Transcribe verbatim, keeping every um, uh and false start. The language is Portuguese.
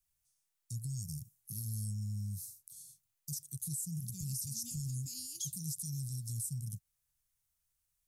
Agora, hum, acho que aqui a sombra do Pedro Passos Coelho, aquela história da, da sombra do